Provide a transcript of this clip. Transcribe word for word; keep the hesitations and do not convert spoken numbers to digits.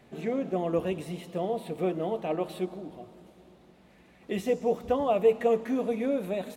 Dieu dans leur existence venant à leur secours. Et c'est pourtant avec un curieux verset